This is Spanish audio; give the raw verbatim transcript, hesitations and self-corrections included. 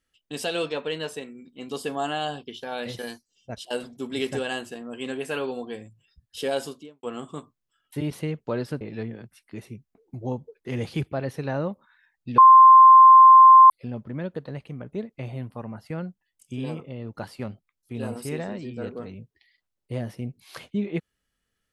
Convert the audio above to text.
No es algo que aprendas en, en dos semanas que ya, ya, ya Exacto, dupliques tu exacto. ganancia. Me imagino que es algo como que lleva su tiempo, ¿no? Sí, sí, por eso te- lo- que si vos elegís para ese lado, lo, en lo primero que tenés que invertir es en formación y Claro, educación claro, sí, sí, financiera sí, y de tal cual. trading. Es así. Y,